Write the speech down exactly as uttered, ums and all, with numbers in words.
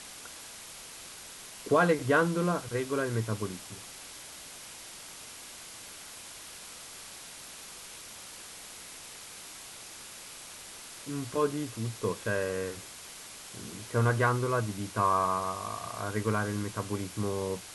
Quale ghiandola regola il metabolismo? Un po' di tutto, cioè c'è una ghiandola adibita a regolare il metabolismo